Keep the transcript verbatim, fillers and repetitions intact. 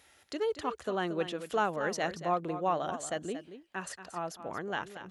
"Do they talk the language of flowers at Bogley Wollah, Sedley?" asked Osborne, laughing.